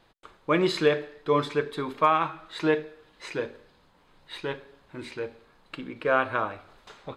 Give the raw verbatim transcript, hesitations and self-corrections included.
When you slip, don't slip too far. Slip, slip, slip and slip. Keep your guard high.